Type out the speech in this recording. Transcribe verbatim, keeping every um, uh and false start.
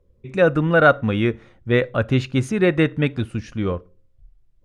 adımlar atmayı ve ateşkesi reddetmekle suçluyor.